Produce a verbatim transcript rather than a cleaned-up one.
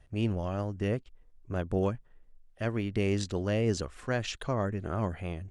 Meanwhile, Dick, my boy, every day's delay is a fresh card in our hand.